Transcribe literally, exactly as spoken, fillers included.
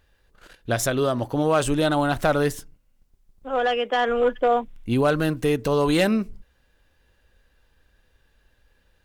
La saludamos. ¿Cómo va, Juliana? Buenas tardes. Hola, ¿qué tal? Un gusto. Igualmente, ¿todo bien?